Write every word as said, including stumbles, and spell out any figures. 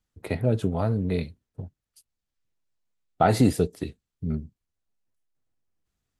이렇게 해가지고 하는 게 또 맛이 있었지. 음.